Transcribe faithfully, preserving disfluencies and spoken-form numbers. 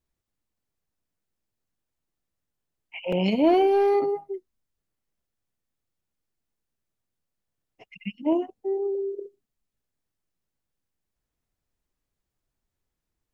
へえ。へえ。